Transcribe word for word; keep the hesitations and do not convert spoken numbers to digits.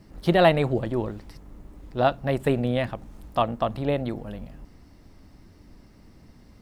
คิดอะไรในหัวอยู่แล้วในซีนนี้ครับตอนตอนที่เล่นอยู่อะไรเงี้ย